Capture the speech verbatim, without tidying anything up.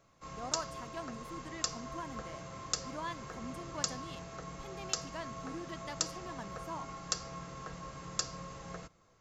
여러 자격 요소들을 검토하는데 이러한 검증 과정이 팬데믹 기간 보류됐다고 설명하면서